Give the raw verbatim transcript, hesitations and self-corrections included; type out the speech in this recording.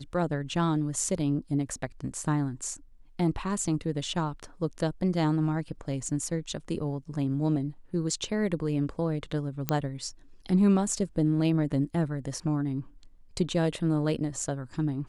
His brother John was sitting in expectant silence, and passing through the shop, looked up and down the marketplace in search of the old lame woman who was charitably employed to deliver letters, and who must have been lamer than ever this morning, to judge from the lateness of her coming.